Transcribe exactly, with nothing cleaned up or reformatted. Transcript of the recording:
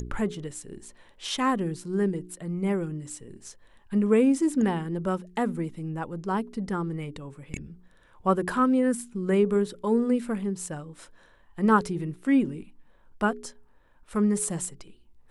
prejudices, shatters limits and narrownesses, and raises man above everything that would like to dominate over him, while the communist labors only for himself, and not even freely, but from necessity,